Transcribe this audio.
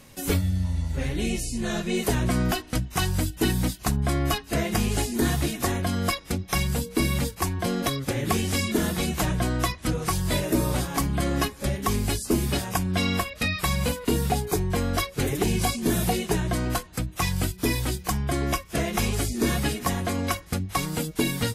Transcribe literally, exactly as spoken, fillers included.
Feliz Navidad. Feliz Navidad. Feliz Navidad. Próspero año y felicidad. Feliz Navidad. Feliz Navidad.